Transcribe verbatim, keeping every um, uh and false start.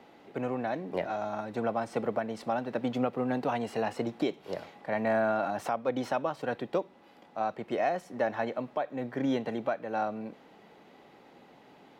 penurunan ya. uh, jumlah mangsa berbanding semalam, tetapi jumlah penurunan itu hanya salah sedikit ya. kerana uh, Sabah di Sabah sudah tutup uh, P P S dan hanya empat negeri yang terlibat dalam